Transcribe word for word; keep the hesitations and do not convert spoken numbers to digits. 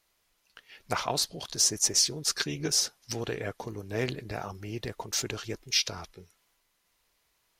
Nach Ausbruch des Sezessionskrieges wurde er Colonel in der Armee der Konföderierten Staaten.